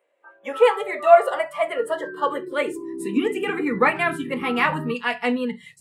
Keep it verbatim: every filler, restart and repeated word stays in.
You can't leave your daughters unattended in such a public place, so you need to get over here right now so you can hang out with me. I, I mean,